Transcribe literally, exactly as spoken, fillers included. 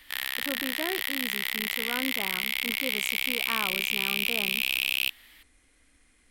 It will be very easy for you to run down and give us a few hours now and then.